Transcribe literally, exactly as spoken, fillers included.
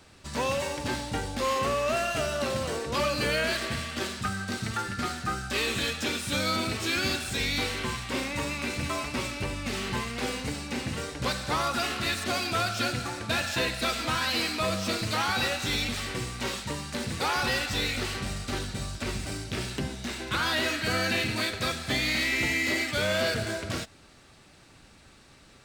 Shakes up my emotions, golly gee, golly gee. I am burning with the fever.